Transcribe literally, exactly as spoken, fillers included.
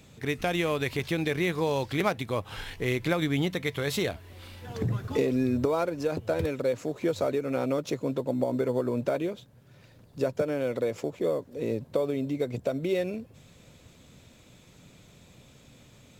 Secretario de Gestión de Riesgo Climático, eh, Claudio Viñeta, que esto decía. El DUAR ya está en el refugio, salieron anoche junto con bomberos voluntarios, ya están en el refugio, eh, todo indica que están bien.